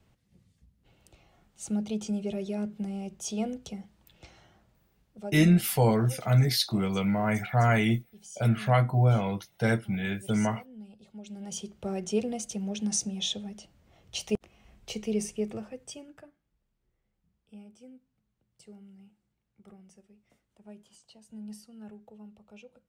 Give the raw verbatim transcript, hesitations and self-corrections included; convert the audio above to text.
Смотрите neveroятные оттенки. Un ffordd annisgwyl y mae rhai yn rhagweld defnydd y map. Их можно носить по отдельности, можно смешивать. Четыре, четыре светлых оттенка и один темный, бронзовый. Давайте сейчас нанесу на руку, вам покажу, как